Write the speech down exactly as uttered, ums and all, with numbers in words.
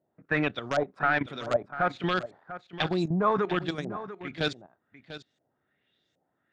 thing at the right time for the right customer, and we know that we're doing that because because